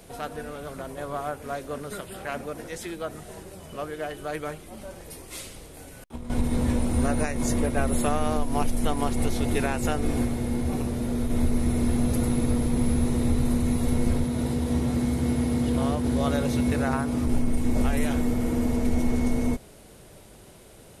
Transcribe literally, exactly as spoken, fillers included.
साथ दिनुभएको धन्यवाद। लाइक गर्नु, सब्सक्राइब गर्नु, जेसुकै गर्नु। लभ यु गाइज, बाई बाई। ल गाइज केटाहरू छ मस्त मस्त सुतिरहेछन्। सब गलेर सुतिरहन्। आइया